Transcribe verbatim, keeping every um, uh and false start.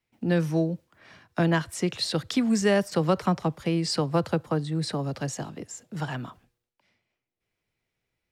ne vaut un article sur qui vous êtes, sur votre entreprise, sur votre produit ou sur votre service. Vraiment.